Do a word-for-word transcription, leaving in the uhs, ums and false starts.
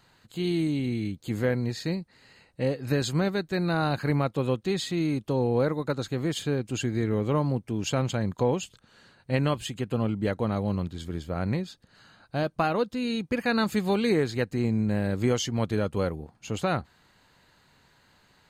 η κυβέρνηση ε, δεσμεύεται να χρηματοδοτήσει το έργο κατασκευής ε, του σιδηροδρόμου του Sunshine Coast εν ώψη και των Ολυμπιακών Αγώνων της Βρισβάνης, ε, παρότι υπήρχαν αμφιβολίες για την ε, βιωσιμότητα του έργου. Σωστά?